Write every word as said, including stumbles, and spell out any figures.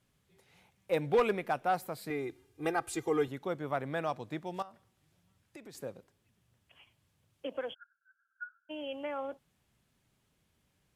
Εμπόλεμη κατάσταση με ένα ψυχολογικό επιβαρημένο αποτύπωμα. Τι πιστεύετε? Η προσοχή είναι ότι